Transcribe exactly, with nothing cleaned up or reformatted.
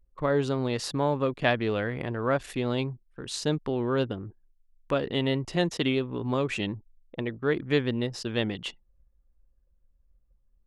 requires only a small vocabulary and a rough feeling for simple rhythm, but an intensity of emotion and a great vividness of image.